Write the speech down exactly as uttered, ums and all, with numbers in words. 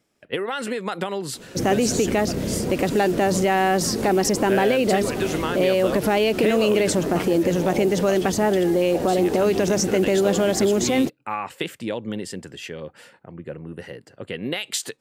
It reminds me of McDonald's. Estadísticas de que as plantas e as camas están baleiras, eh, o que fai é que non ingreso os pacientes. Os pacientes poden pasar de cuarenta e oito hasta setenta e dúas horas en urxencia. Are fifty odd minutes into the show, and we got to move ahead. Okay, next